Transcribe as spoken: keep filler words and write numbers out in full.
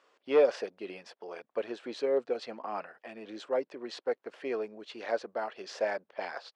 "Yes," said Gideon Spilett, "but his reserve does him honor, and it is right to respect the feeling which he has about his sad past."